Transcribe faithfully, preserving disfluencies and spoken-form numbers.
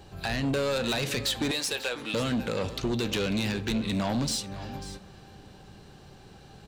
And uh, life experience that I've learned uh, through the journey has been enormous.